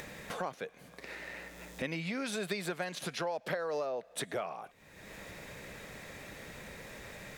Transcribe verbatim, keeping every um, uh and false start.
prophet. And he uses these events to draw a parallel to God.